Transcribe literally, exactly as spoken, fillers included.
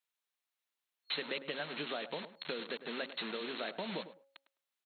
İşte beklenen ucuz iPhone, sözde tırnak içinde ucuz iPhone bu.